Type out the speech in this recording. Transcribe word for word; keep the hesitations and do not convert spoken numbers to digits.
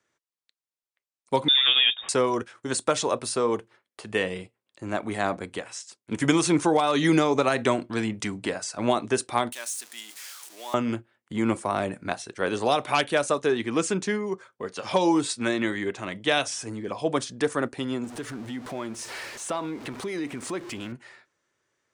Welcome to the episode. We have a special episode today in that we have a guest. And if you've been listening for a while, you know that I don't really do guests. I want this podcast to be one unified message, right? There's a lot of podcasts out there that you can listen to where it's a host and they interview a ton of guests and you get a whole bunch of different opinions, different viewpoints, some completely conflicting.